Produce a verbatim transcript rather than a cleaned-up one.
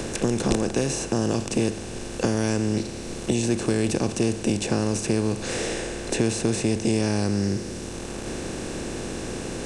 Uncom with this and update, or um, use the query to update the channels table to associate the um,